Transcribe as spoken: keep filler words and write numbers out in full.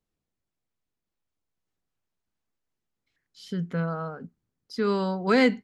是的，就我也